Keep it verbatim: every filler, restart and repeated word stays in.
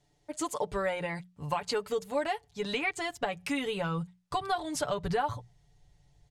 tot operator. Wat je ook wilt worden, je leert het bij Curio. Kom naar onze open dag